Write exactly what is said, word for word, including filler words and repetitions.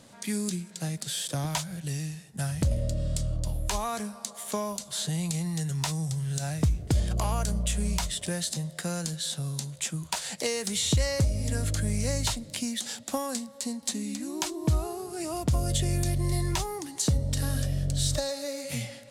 beauty like a starlit night. A waterfall singing in the moonlight. Autumn trees dressed in colors so true. Every shade of creation keeps pointing to you. Oh, your poetry written in moments in time. Stay